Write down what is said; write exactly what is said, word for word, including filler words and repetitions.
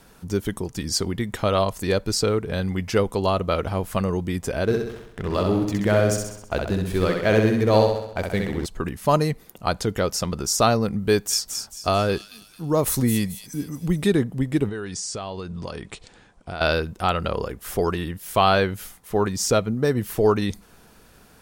difficulties, so we did cut off the episode, and we joke a lot about how fun it'll be to edit. I'm gonna level with you guys, I didn't feel like editing it all. I think it was pretty funny. I took out some of the silent bits. Uh, roughly, we get a we get a very solid, like, uh, I don't know, like forty-five, forty-seven, maybe forty